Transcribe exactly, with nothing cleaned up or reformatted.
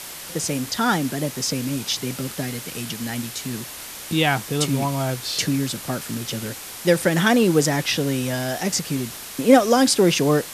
at the same time, but at the same age. They both died at the age of ninety-two. Yeah, they lived two, long lives. Two years apart from each other. Their friend Hani was actually uh, executed. You know, long story short,